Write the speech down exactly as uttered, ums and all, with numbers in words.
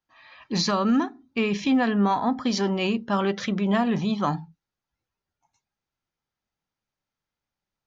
Zom est finalement emprisonné par le tribunal vivant.